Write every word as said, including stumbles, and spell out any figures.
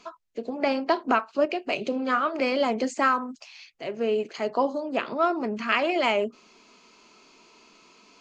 thì cũng đang tất bật với các bạn trong nhóm để làm cho xong. Tại vì thầy cô hướng dẫn á, mình thấy là